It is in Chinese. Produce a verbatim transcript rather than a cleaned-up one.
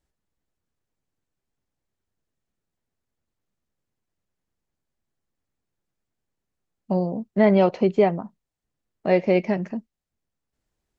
哦，那你有推荐吗？我也可以看看。